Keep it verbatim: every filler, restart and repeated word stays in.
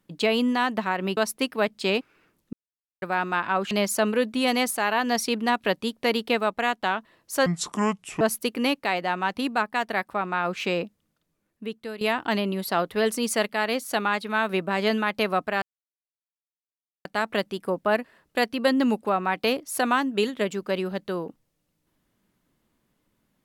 જૈનના ધાર્મિક સ્વસ્તિક વચ્ચે કરવામાં આવશે અને સમૃદ્ધિ અને સારા નસીબના પ્રતીક તરીકે વપરાતા સંસ્કૃત સ્વસ્તિકને કાયદામાંથી બાકાત રાખવામાં આવશે. વિક્ટોરિયા અને ન્યૂ સાઉથ વેલ્સની સરકારે સમાજમાં વિભાજન માટે વપરાતા પ્રતીકો પર પ્રતિબંધ મૂકવા માટે સમાન બિલ રજૂ કર્યું હતું.